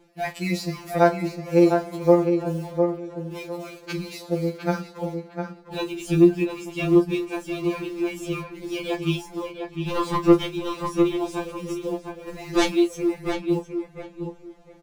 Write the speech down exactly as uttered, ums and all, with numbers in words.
Chiusi fatti e Cristo le campo la división que cristianos mientras en la iglesia quiere a Cristo y nosotros debido a seremos a Cristo la iglesia